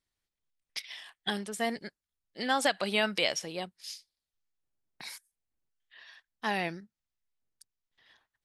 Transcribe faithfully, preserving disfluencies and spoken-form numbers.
Entonces, n- no sé, pues yo empiezo ya. A ver,